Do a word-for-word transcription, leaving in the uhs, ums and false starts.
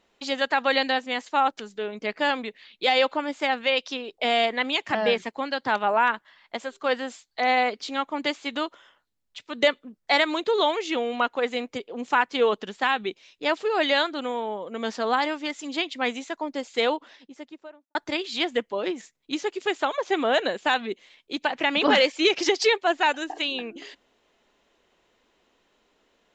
Esses dias eu tava olhando as minhas fotos do intercâmbio, e aí eu comecei a ver que, é, na minha Ah, cabeça, quando eu tava lá, essas coisas, é, tinham acontecido, tipo, de- era muito longe uma coisa entre um fato e outro, sabe? E aí eu fui olhando no, no meu celular e eu vi assim, gente, mas isso aconteceu, isso aqui foram só três dias depois? Isso aqui foi só uma semana, sabe? E pa- pra mim parecia que já tinha passado, assim,